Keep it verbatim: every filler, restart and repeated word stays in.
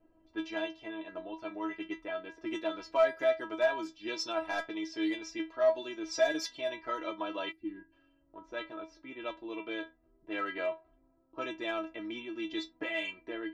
the giant cannon and the multi-mortar to get down this to get down this firecracker, but that was just not happening. So you're gonna see probably the saddest cannon card of my life here. One second, let's speed it up a little bit. There we go. Put it down immediately, just bang. There we go.